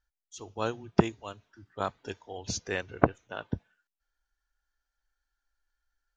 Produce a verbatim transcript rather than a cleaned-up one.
So why would they want to drop the gold standard if not?